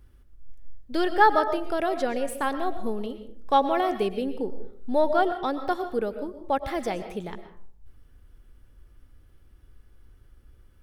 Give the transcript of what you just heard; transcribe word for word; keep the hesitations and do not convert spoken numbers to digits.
ଦୁର୍ଗାବତୀଙ୍କର ଜଣେ ସାନ ଭଉଣୀ କମଳା ଦେବୀଙ୍କୁ ମୋଗଲ ଅନ୍ତଃପୁରକୁ ପଠାଯାଇଥିଲା ।